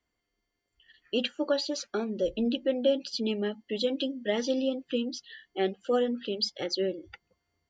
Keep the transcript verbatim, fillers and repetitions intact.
It focuses on the independent cinema presenting Brazilian films and foreign films as well.